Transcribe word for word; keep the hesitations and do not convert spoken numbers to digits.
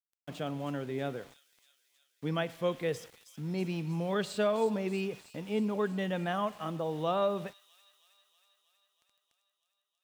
much on one or the other. We might focus maybe more so, maybe an inordinate amount on the love